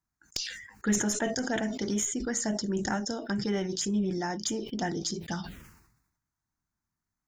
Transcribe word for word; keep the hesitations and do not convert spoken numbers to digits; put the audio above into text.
Questo aspetto caratteristico è stato imitato anche dai vicini villaggi e dalle città.